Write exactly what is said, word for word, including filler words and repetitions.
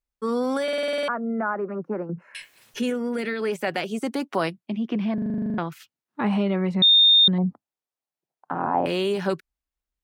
Li- I'm not even kidding. He literally said that. He's a big boy and he can handle himself. I hate everything. I hope